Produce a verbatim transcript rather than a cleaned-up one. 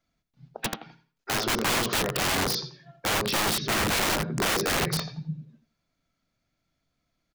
As with most reptiles, L. g. spongia lays eggs.